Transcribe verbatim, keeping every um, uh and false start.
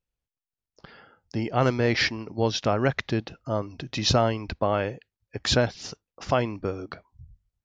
The animation was directed and designed by Xeth Feinberg.